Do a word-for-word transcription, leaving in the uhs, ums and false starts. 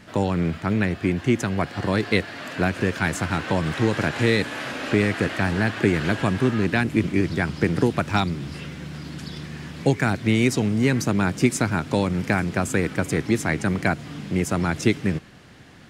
กรณ์ทั้งในพื้นที่จังหวัดร้อยเอ็ดและเครือข่ายสหกรณ์ทั่วประเทศเพื่อเกิดการแลกเปลี่ยนและความร่วมมือด้านอื่นๆอย่างเป็นรูปธรรมโอกาสนี้ทรงเยี่ยมสมาชิกสหกรณ์การเกษตรเกษตรวิสัยจำกัดมีสมาชิกหนึ่ง